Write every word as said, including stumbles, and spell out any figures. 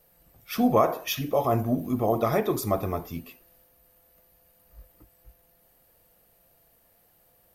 Schubert schrieb auch ein Buch über Unterhaltungsmathematik.